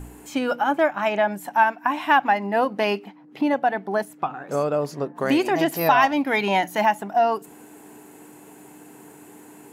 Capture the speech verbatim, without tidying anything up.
To other items, um, I have my no-bake peanut butter bliss bars. Oh, those look great. These are Thank just you. five ingredients. It has some oats,